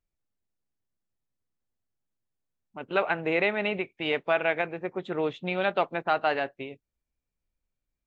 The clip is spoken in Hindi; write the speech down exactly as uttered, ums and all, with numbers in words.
मतलब अंधेरे में नहीं दिखती है, पर अगर जैसे कुछ रोशनी हो ना तो अपने साथ आ जाती है।